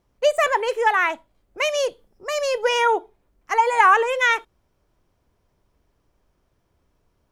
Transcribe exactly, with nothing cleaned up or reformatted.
นี่เส้นแบบนี้คืออะไรไม่มีไม่มีวิวอะไรเลยเหรอหรือยังไง